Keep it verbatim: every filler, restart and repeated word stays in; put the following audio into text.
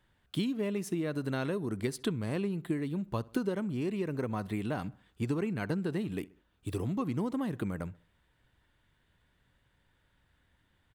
Key வேலை செய்யாததுனால ஒரு guest மேலையும் கீழையும் பத்து தரம் ஏறி இறங்குற மாதிரி எல்லாம் இதுவரை நடந்ததே இல்லை. இது ரொம்ப வினோதமா இருக்கு மேடம்.